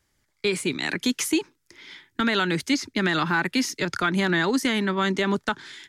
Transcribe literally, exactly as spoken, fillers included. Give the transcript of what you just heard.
Esimerkiksi, no meillä on Yhtis ja meillä on Härkis, jotka on hienoja uusia innovointia, mutta